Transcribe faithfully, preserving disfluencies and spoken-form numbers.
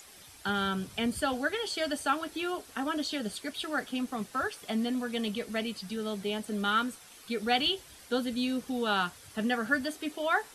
Um, and so we're going to share the song with you. I want to share the scripture where it came from first, and then we're going to get ready to do a little dance. And moms, get ready. Those of you who uh, have never heard this before,